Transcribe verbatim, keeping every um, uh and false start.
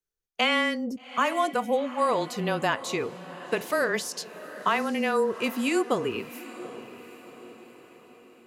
And I want the whole world to know that too. But first, I want to know if you believe.